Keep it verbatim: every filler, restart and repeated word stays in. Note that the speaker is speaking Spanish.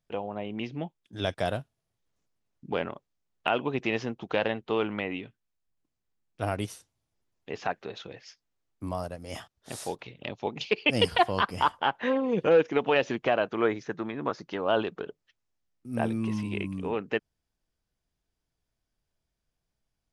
pero aún ahí mismo. La cara, Bueno, algo que tienes en tu cara en todo el medio. la nariz. Exacto, eso es. Madre mía. Enfoque, enfoque. Enfoque. No, es que no podía decir cara, tú lo dijiste tú mismo, así que vale, pero dale, que sigue. Mm, Oh, te-